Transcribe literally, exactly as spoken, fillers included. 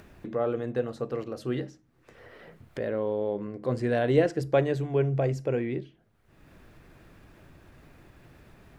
y probablemente nosotros las suyas. Pero, ¿considerarías que España es un buen país para vivir?